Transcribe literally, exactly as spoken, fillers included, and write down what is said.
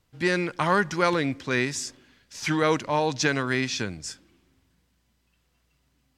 been our dwelling place throughout all generations.